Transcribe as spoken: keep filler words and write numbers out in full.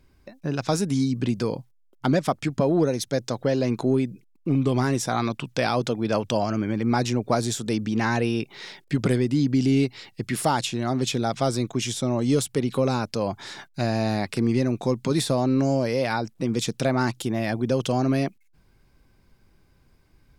la fase di ibrido a me fa più paura rispetto a quella in cui un domani saranno tutte auto a guida autonome, me le immagino quasi su dei binari più prevedibili e più facili, no? Invece la fase in cui ci sono io spericolato, eh, che mi viene un colpo di sonno, e alt- invece tre macchine a guida autonome,